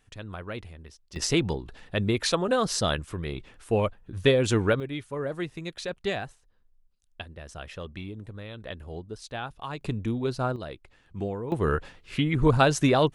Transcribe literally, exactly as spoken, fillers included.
Pretend my right hand is disabled and make someone else sign for me, for there's a remedy for everything except death. And as I shall be in command and hold the staff, I can do as I like. Moreover, he who has the